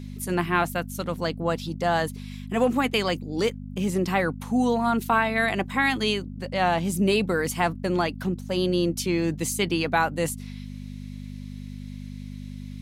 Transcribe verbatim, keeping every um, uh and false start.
It's in the house. That's sort of like what he does. And at one point, they like lit his entire pool on fire. And apparently, uh, his neighbors have been like complaining to the city about this